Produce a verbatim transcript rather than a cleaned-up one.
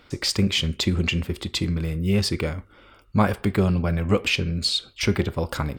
extinction two hundred fifty-two million years ago might have begun when eruptions triggered a volcanic